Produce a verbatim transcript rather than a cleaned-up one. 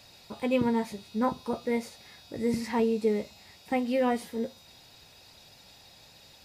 anyone else has not got this, but this is how you do it. Thank you guys for